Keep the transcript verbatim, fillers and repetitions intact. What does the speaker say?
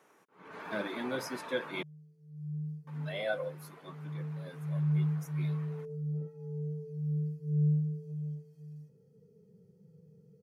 Her younger sister Ava Meyer also competed as on big scale.